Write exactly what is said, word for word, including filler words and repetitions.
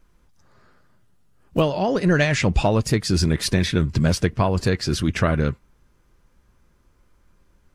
Well, all international politics is an extension of domestic politics as we try to